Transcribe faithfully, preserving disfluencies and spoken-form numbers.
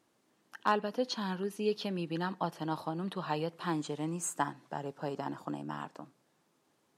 البته چند روزیه که میبینم آتنا خانم تو حیاط پنجره نیستن برای پاییدن خونه مردم.